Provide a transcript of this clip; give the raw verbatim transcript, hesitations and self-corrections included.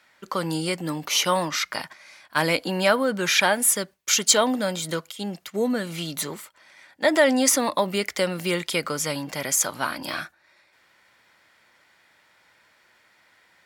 tylko nie jedną książkę, ale i miałyby szansę przyciągnąć do kin tłumy widzów, nadal nie są obiektem wielkiego zainteresowania.